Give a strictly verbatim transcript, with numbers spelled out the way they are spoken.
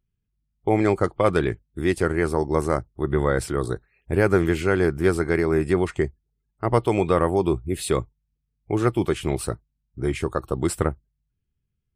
Помнил, как падали, ветер резал глаза, выбивая слезы. Рядом визжали две загорелые девушки, а потом удар о воду, и все. Уже тут очнулся. Да еще как-то быстро.